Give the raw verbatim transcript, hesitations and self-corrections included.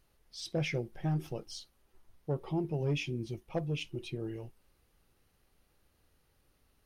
Special pamphlets, or compilations of published material.